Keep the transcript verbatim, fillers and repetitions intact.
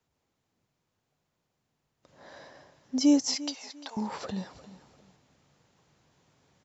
детские туфли